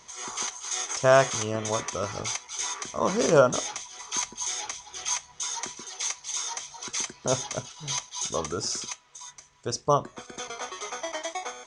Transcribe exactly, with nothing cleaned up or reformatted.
Attack me and what the hell? Oh, hey, uh, no. Love this. Fist bump.